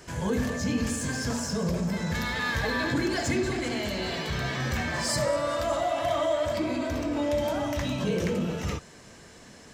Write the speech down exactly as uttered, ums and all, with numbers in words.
어찌 사셨어. 아, 이거 우리가 제일 좋네.